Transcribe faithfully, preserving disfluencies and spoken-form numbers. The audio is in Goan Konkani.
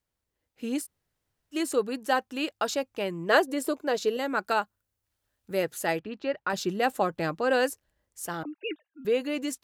ही इतली सोबीत जातली अशें केन्नाच दिसूंक नाशिल्लें म्हाका. वॅबसायटीचेर आशिल्ल्या फोट्यांपरस सामकीच वेगळी दिसता!